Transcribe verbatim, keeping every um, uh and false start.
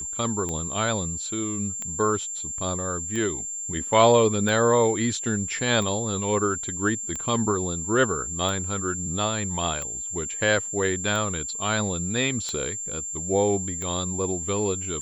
Cumberland Island soon bursts upon our view. We follow the narrow eastern channel in order to greet the Cumberland River, nine hundred nine miles, which halfway down its island namesake, at the woe-begone little village of